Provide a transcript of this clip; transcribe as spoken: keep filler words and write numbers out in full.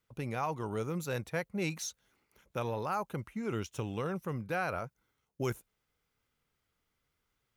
developing algorithms and techniques that allow computers to learn from data with